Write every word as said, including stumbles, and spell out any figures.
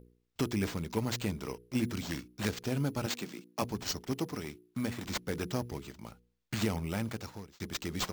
Το τηλεφωνικό μας κέντρο λειτουργεί Δευτέρα με Παρασκευή από τις οκτώ το πρωί μέχρι τις πέντε το απόγευμα. Για online καταχώρηση επισκευή στο